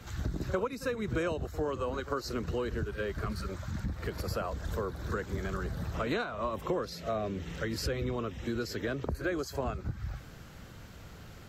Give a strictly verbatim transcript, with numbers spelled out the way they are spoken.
Hey, what do you say we bail before the only person employed here today comes and kicks us out for breaking and entering? Uh, yeah, uh, of course. Um, are you saying you want to do this again? Today was fun.